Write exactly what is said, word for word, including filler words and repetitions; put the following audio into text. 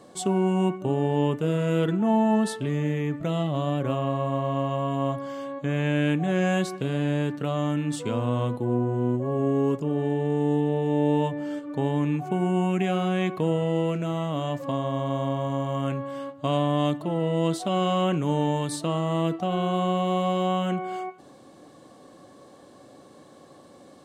su poder nos librará en este trance agudo, con furia y con afán, acósanos Satán.